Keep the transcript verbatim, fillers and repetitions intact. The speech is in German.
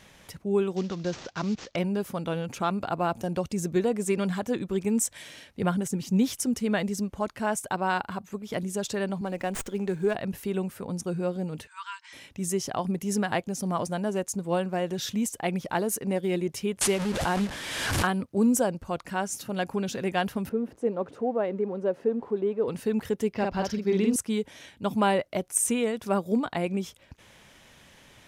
wohl rund um das Amtsende von Donald Trump, aber habe dann doch diese Bilder gesehen und hatte übrigens, wir machen das nämlich nicht zum Thema in diesem Podcast, aber habe wirklich an dieser Stelle nochmal eine ganz dringende Hörempfehlung für unsere Hörerinnen und Hörer, die sich auch mit diesem Ereignis nochmal auseinandersetzen wollen, weil das schließt eigentlich alles in der Realität sehr gut an, an unseren Podcast von Lakonisch Elegant vom fünfzehnten Oktober, in dem unser Filmkollege und Filmkritiker Patrick Wilinski nochmal erzählt, warum eigentlich